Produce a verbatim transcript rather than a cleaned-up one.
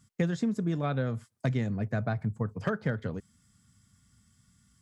Because there seems to be a lot of, again, like that back and forth with her character.